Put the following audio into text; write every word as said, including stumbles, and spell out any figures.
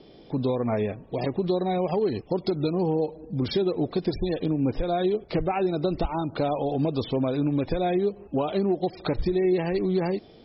ku dooranayaan waxay ku dooranayaan waxa weeye horta danuhu bulshada uu ka tirsan yahay inuu matalayo ka bacdina danta caamka oo ummadda Soomaaliyeed inuu matalayo waa inuu qof karti leeyahay u yahay